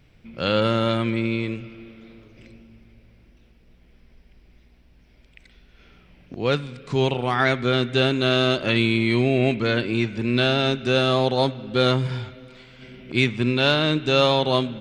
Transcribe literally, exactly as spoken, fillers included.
آمين. واذكر عبدنا أيوب إذ نادى ربه إذ نادى ربه